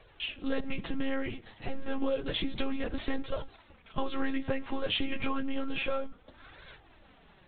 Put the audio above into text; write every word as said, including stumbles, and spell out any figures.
She led me to Mary and the work that she's doing at the centre. I was really thankful that she could join me on the show.